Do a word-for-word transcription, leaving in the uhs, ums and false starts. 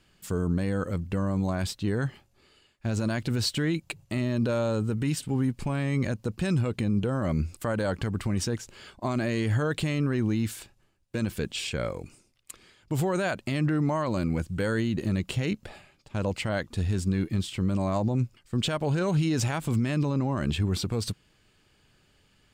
for mayor of Durham last year. Has an activist streak, and uh, the Beast will be playing at the Pinhook in Durham Friday, October twenty-sixth on a hurricane relief benefit show. Before that, Andrew Marlin with Buried in a Cape, title track to his new instrumental album. From Chapel Hill, he is half of Mandolin Orange, who were supposed to